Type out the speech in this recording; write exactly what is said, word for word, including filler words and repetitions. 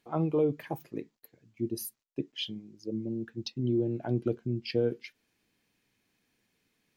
Anglo-Catholic jurisdictions among continuing Anglican Church